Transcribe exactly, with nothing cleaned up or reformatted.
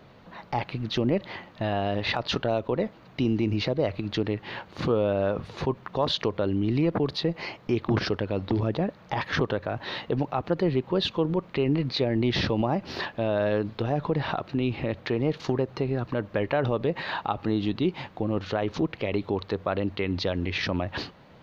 এক একজনের সাতশো টাকা করে তিন দিন হিসাবে এক একজনের ফুড কস্ট টোটাল মিলিয়ে পড়ছে একুশশো টাকা, দু হাজার একশো টাকা। এবং আপনাদের রিকোয়েস্ট করব ট্রেনের জার্নির সময় দয়া করে আপনি ট্রেনের ফুডের থেকে আপনার বেটার হবে আপনি যদি কোনো ড্রাই ফ্রুট ক্যারি করতে পারেন ট্রেন জার্নির সময়।